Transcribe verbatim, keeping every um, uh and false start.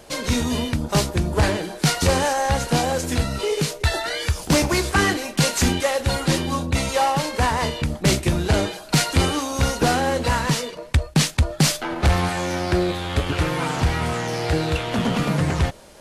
You up and grind, just us two. When we finally get together, it will be alright. Making love through the night.